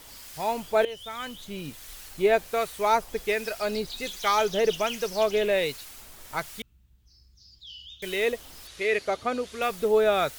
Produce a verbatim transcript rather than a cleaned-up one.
हम परेशान छी किएक तऽ स्वास्थ्य केंद्र अनिश्चित काल धरि बंद भऽ गेल अछि आ की लेल फेर कखन उपलब्ध होयत।